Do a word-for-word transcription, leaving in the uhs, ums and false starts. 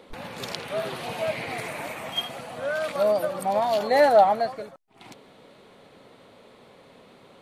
లేదు ఆంబులెన్స్